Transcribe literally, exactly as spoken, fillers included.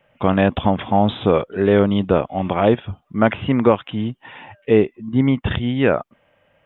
connaître en France Leonid Ondreev, Maxime Gorki et Dimitri